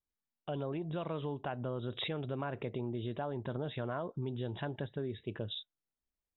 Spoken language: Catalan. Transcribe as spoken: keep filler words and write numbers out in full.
Analitza el resultat de les accions de màrqueting digital internacional mitjançant estadístiques.